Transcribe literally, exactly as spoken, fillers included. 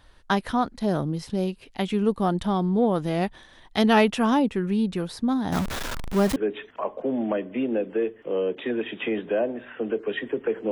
"I can't tell, Miss Lake, as you look on Tom Moore there, and I try to read your smile, whether..." Deci, acum mai bine de uh, cincizeci și cinci de ani sunt depășite tehnologiile.